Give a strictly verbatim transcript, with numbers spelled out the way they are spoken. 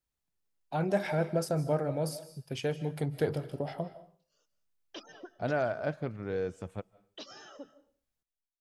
عندك حاجات مثلا بره مصر انت شايف ممكن تقدر تروحها؟ انا اخر سفر